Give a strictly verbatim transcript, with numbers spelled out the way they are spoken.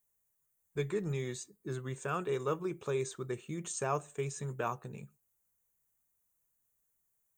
The good news is we found a lovely place with a huge south-facing balcony.